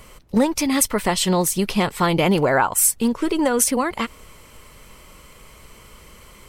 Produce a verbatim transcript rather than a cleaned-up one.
LinkedIn has professionals you can't find anywhere else, including those who aren't...